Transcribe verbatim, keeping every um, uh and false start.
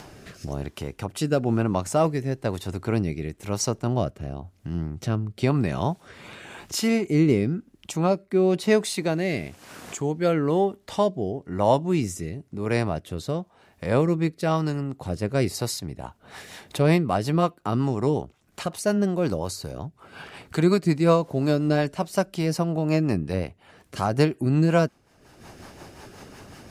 뭐 이렇게 겹치다 보면 막 싸우기도 했다고 저도 그런 얘기를 들었었던 것 같아요. 음, 참 귀엽네요. 칠십일 님, 중학교 체육 시간에 조별로 터보 러브 이즈 노래에 맞춰서 에어로빅 짜오는 과제가 있었습니다. 저희는 마지막 안무로 탑 쌓는 걸 넣었어요. 그리고 드디어 공연날 탑 쌓기에 성공했는데 다들 웃느라